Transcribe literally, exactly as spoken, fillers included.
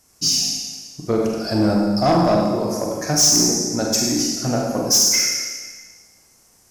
wirkt eine Armbanduhr von Casio natürlich anachronistisch.